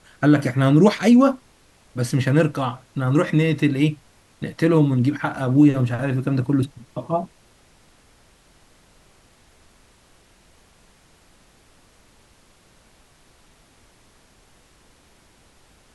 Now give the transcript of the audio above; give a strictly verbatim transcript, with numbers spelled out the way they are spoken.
قال لك احنا هنروح ايوه، بس مش هنركع، احنا هنروح نقتل ايه، نقتلهم ونجيب حق ابويا ومش عارف الكلام ده كله. اه.